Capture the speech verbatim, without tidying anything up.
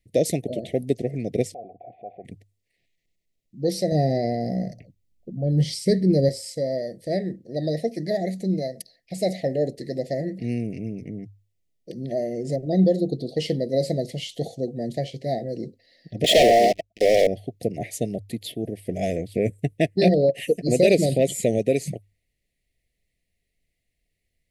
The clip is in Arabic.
انت اصلا كنت بتحب تروح المدرسة ولا بتحسها سجن؟ بص انا ما مش سجن بس آه، فاهم، لما دخلت الجامعه عرفت ان حاسس إني اتحررت كده فاهم. امم امم إن، آه، زمان برضو كنت بتخش المدرسه ما ينفعش تخرج ما ينفعش تعمل. يا باشا، آه، اخوك كان احسن نطيط سور في العالم، فاهم؟ لا هو بالذات مدارس ما ينفعش. خاصة، مدارس